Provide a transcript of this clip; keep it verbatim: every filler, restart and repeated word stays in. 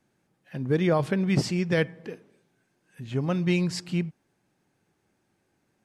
And very often we see that human beings keep